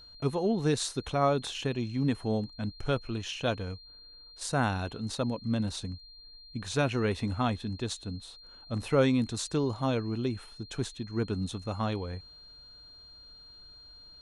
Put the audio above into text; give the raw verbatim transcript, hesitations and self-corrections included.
Over all this the clouds shed a uniform and purplish shadow, sad and somewhat menacing, exaggerating height and distance, and throwing into still higher relief the twisted ribbons of the highway.